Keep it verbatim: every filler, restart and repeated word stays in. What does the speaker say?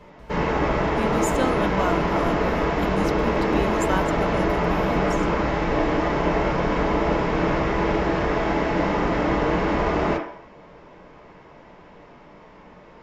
He was still unwell, however, and this proved to be his last public appearance.